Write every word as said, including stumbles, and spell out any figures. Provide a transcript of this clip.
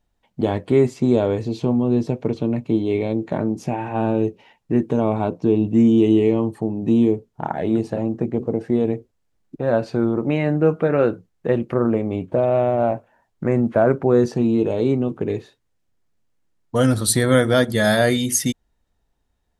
Ya que sí, a veces somos de esas personas que llegan cansadas de, de trabajar todo el día, llegan fundidos. Hay esa gente que prefiere quedarse durmiendo, pero el problemita mental puede seguir ahí, ¿no crees? Bueno, eso sí es verdad, ya ahí sí